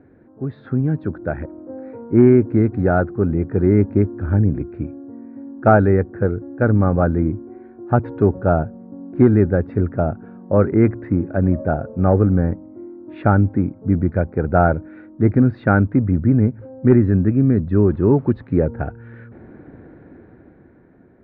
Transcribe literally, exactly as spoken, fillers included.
कोई सुइयां चुगता है। एक एक याद को लेकर एक एक कहानी लिखी। काले अक्षर, कर्मा वाली, हथ टोका, केले दा छिलका और एक थी अनीता। नॉवल में शांति बीबी का किरदार, लेकिन उस शांति बीबी ने मेरी जिंदगी में जो जो कुछ किया था